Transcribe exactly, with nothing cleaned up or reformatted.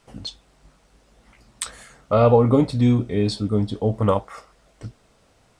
Uh, what we're going to do is we're going to open up the